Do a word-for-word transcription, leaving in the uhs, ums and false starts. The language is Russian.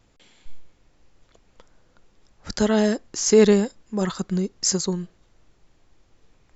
вторая серия бархатный сезон